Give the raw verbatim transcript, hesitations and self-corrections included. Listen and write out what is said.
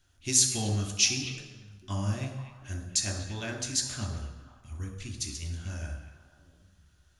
His form of cheek, eye, and temple and his colour are repeated in her.